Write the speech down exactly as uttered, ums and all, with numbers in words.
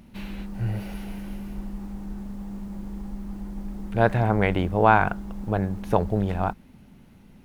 แล้วจะทำไงดีเพราะว่ามันส่งพรุ่งนี้แล้วอะ